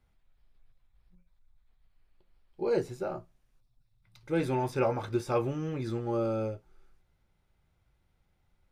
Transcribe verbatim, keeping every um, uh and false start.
Ouais, c'est ça. Tu vois, ils ont lancé leur marque de savon, ils ont. euh,